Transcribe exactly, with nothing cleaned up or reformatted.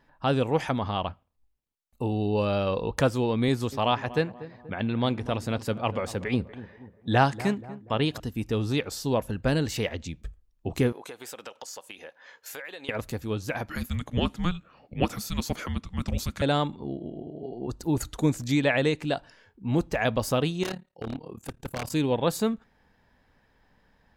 هذه الروحة مهارة. وكازو أميزو صراحة مع أن المانجا ترى سنة أربعة وسبعين، لكن طريقته في توزيع الصور في البانل شيء عجيب، وكيف وكيف يسرد القصة فيها فعلا يعرف كيف يوزعها بحيث أنك ما تمل وما تحس إن صفحة متروسة كلام وتكون ثقيلة عليك، لا، متعة بصرية في التفاصيل والرسم.